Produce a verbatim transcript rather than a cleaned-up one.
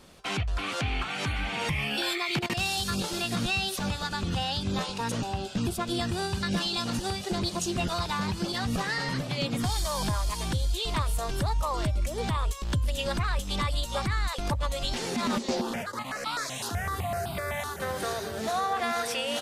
潔く赤いラブスーツのみ干してごらんよさ。震えてそのままに嫌い想像超えてくらい。いつ言わない嫌いじゃない他無理になる。